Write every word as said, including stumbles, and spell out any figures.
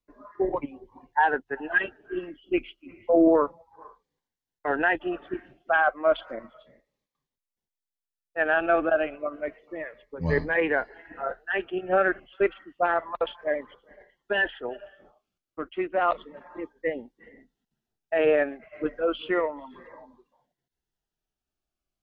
forty out of the nineteen sixty-four or nineteen sixty-five Mustangs. And I know that ain't going to make sense, but wow. they made a, a nineteen sixty-five Mustang special for two thousand fifteen, and with those serial numbers on